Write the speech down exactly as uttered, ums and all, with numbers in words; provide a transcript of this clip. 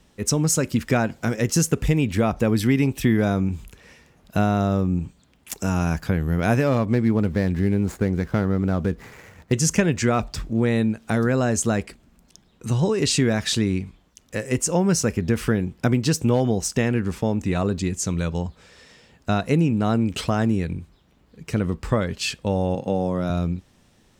it's almost like you've got, I mean, it's just the penny dropped. I was reading through, um, um, uh, I can't remember. I think, oh, maybe one of Van Drunen's things. I can't remember now, but it just kind of dropped when I realized like the whole issue actually, it's almost like a different, I mean, just normal standard Reformed theology at some level. Uh, any non-Kleinian kind of approach or, or um,